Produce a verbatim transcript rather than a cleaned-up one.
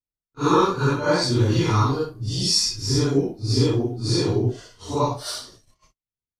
un impasse de la Guérande, dix, zéro zéro zéro trois.